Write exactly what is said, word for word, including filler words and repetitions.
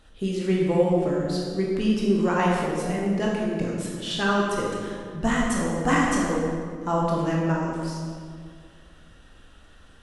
His revolvers, repeating rifles and ducking guns shouted, "Battle! Battle!" out of their mouths.